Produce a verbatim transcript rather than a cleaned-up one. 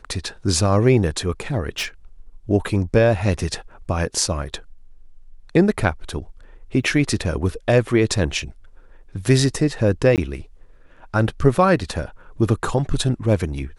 the Tsarina to a carriage, walking bareheaded by its side. In the capital, he treated her with every attention, visited her daily, and provided her with a competent revenue